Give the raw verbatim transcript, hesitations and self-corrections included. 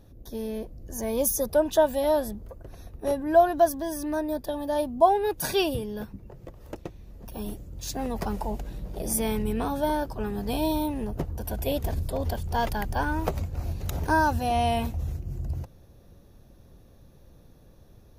כי זה יהיה סרטון שווה, אז ולא לבזבז זמן יותר מדי. בואו נתחיל. אוקיי, יש לנו כאן קור. זה ממרוול, כולם יודעים. טטטי, טטטו, טטטה, טטטה. אה, ו...